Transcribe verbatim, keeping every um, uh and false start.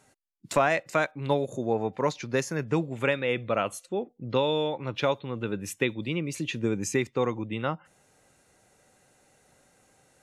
Това е, това е много хубав въпрос, чудесен е. Дълго време е братство, до началото на деветдесетте години, мисля, че деветдесет и втора година